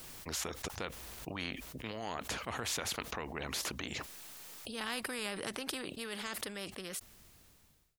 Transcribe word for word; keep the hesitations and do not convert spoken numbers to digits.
that, that we want our assessment programs to be. Yeah, I agree. I, I think you, you would have to make the